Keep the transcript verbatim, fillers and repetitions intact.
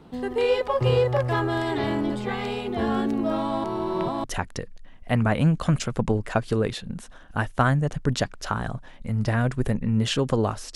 The people keep a-comin' and the train done gone. Tactic. And by incontrovertible calculations, I find that a projectile endowed with an initial velocity